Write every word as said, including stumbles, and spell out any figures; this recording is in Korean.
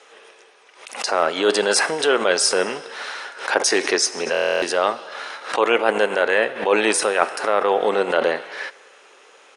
자, 이어지는 삼 절 말씀 같이 읽겠습니다. 시작. 벌을 받는 날에 멀리서 약탈하러 오는 날에